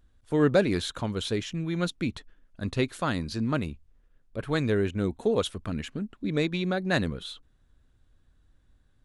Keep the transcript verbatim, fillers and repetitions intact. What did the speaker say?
For rebellious conversation we must beat, and take fines in money, but when there is no cause for punishment we may be magnanimous.